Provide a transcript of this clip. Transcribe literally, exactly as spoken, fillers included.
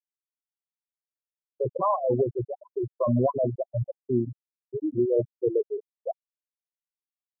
The car was adapted from one of the English delivery.